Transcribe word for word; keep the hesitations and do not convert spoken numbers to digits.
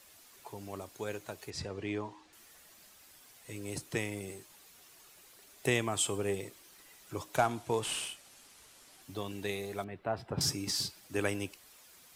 como la puerta que se abrió en este tema sobre los campos donde la metástasis de la iniquidad